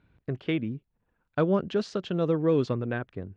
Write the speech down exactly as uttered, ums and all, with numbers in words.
And Katie, I want just such another rose on the napkin.